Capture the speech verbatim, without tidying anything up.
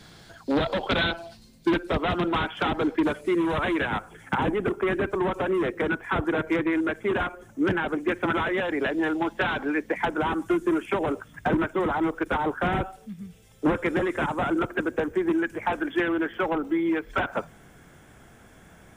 وأخرى للتضامن مع الشعب الفلسطيني وغيرها. عديد القيادات الوطنية كانت حاضرة في هذه المسيرة، منها بالقاسم العياري الأمين المساعد للاتحاد العام التونسي للشغل المسؤول عن القطاع الخاص، وكذلك أعضاء المكتب التنفيذي للاتحاد الجهوي للشغل بالساقط.